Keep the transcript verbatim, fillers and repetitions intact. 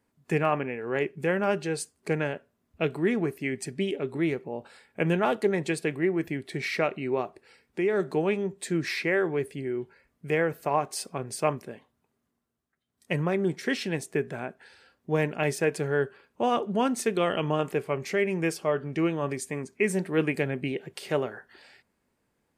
denominator, right? They're not just going to agree with you to be agreeable, and they're not going to just agree with you to shut you up. They are going to share with you their thoughts on something. And my nutritionist did that when I said to her, well, one cigar a month, if I'm training this hard and doing all these things, isn't really going to be a killer.